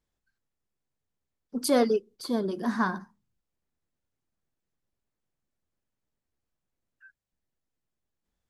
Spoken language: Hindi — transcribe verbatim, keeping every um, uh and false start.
चले चलेगा हाँ।